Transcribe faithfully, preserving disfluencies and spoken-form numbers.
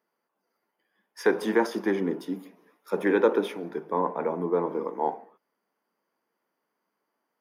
Cette diversité génétique traduit l'adaptation des pins à leur nouvel environnement.